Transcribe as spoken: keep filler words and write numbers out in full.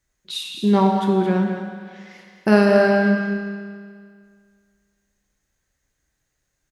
na altura. Ah,